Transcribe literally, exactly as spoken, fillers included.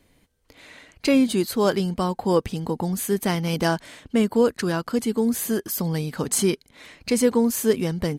这一举措令包括苹果公司在内的美国主要科技公司松了一口气。这些公司原本